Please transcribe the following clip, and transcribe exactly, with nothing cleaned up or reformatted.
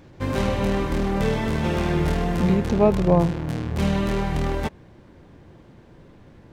Битва два.